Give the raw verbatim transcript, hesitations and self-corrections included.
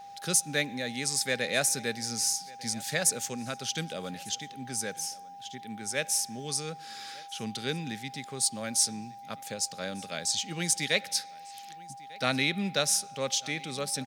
Christen denken ja, Jesus wäre der Erste, der dieses, diesen Vers erfunden hat. Das stimmt aber nicht. Es steht im Gesetz. Es steht im Gesetz, Mose schon drin, Levitikus neunzehn, ab Vers dreiunddreißig. Übrigens direkt daneben, dass dort steht, du sollst den